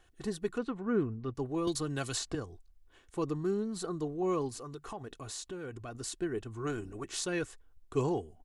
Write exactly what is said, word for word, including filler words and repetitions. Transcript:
It is because of Rune that the worlds are never still, for the moons and the worlds and the comet are stirred by the spirit of Rune, which saith, Go,